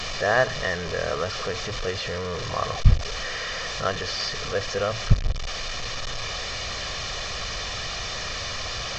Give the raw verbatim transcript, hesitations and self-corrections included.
that, and uh, left click to place your remove model. I'll just lift it up.